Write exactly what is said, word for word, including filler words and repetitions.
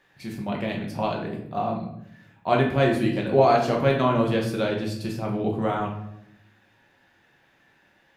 just for my game entirely. Um, I didn't play this weekend. Well, actually, I played nine holes yesterday just, just to have a walk around.